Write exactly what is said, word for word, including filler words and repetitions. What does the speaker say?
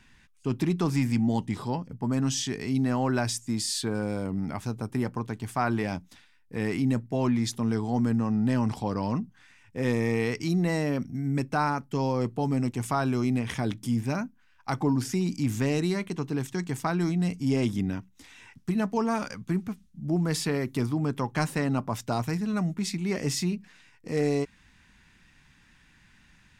το τρίτο διδημότυχο, επομένως είναι όλα στις, ε, αυτά τα τρία πρώτα κεφάλαια ε, είναι πόλεις των λεγόμενων νέων χωρών. Ε, είναι μετά το επόμενο κεφάλαιο είναι Χαλκίδα, ακολουθεί η Βέρεια και το τελευταίο κεφάλαιο είναι η Αίγινα. Πριν απ' όλα, πριν μπούμε σε, και δούμε το κάθε ένα από αυτά, θα ήθελα να μου πεις, Ηλία, εσύ ε,